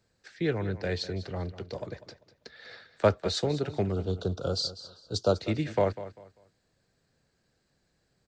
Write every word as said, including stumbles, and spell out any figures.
vierhonderdduisend rand betaal het. Wat besonder kommerwekkend is, is dat hierdie vaart